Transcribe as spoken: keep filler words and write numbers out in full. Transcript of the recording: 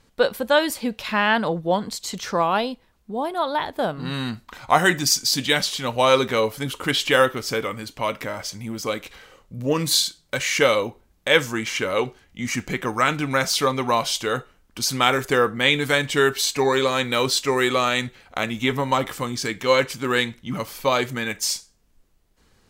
But for those who can or want to try, why not let them? Mm. I heard this suggestion a while ago. I think it was Chris Jericho said on his podcast, and he was like, once a show, every show, you should pick a random wrestler on the roster. Doesn't matter if they're a main eventer, storyline, no storyline, and you give them a microphone, you say, go out to the ring, you have five minutes.